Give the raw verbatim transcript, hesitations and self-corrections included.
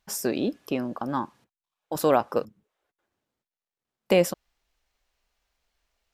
すいっていうんかな、おそらく。で、そ